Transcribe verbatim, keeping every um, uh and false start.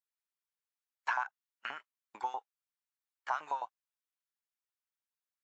たんご単語